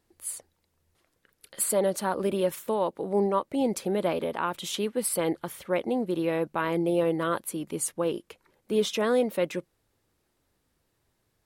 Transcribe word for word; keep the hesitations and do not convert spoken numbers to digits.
Senator Lydia Thorpe will not be intimidated after she was sent a threatening video by a neo-Nazi this week. The Australian Federal